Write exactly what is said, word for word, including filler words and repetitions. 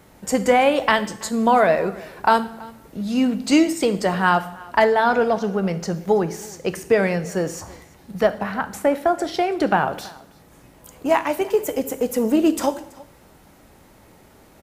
Today and tomorrow, um, you do seem to have allowed a lot of women to voice experiences that perhaps they felt ashamed about. Yeah, I think it's, it's, it's a really talk